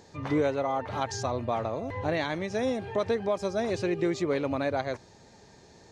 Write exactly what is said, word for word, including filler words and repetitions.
दुई हजार आठ आठ साल बाढ हो अनि हामी चाहिँ प्रत्येक वर्ष चाहिँ यसरी देउसी भैलो मनाइराखेका